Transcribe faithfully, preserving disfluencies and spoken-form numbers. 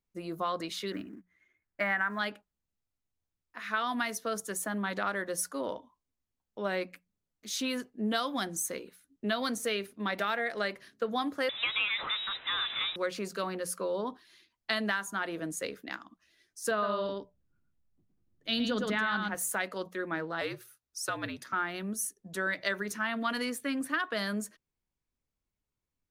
the Uvalde shooting. And I'm like, how am I supposed to send my daughter to school? Like, she's, no one's safe. No one's safe. My daughter, like the one place where she's going to school, and that's not even safe now. So oh. Angel, Angel Down, Down has cycled through my life so many times. During every time one of these things happens,